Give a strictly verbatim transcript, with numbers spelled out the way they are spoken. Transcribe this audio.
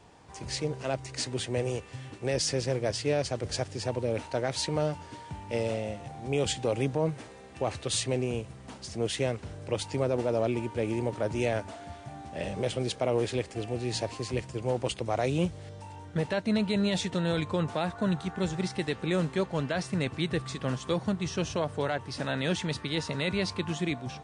Ανάπτυξη που σημαίνει νέες θέσεις εργασίας, απεξάρτηση από τα ορυκτά καύσιμα, ε, μείωση των ρήπων, που αυτό σημαίνει στην ουσία προστήματα που καταβάλει η Κυπριακή Δημοκρατία ε, μέσω της παραγωγής ηλεκτρισμού, της αρχής ηλεκτρισμού όπως το παράγει. Μετά την εγκαινίαση των αιωλικών πάρκων, η Κύπρος βρίσκεται πλέον πιο κοντά στην επίτευξη των στόχων της όσο αφορά τις ανανεώσιμες πηγές ενέργειας και τους ρήπους.